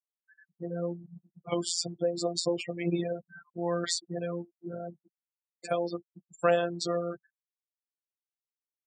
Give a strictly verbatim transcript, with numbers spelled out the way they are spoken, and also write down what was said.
you know, posts some things on social media, or, you know, uh, tells friends or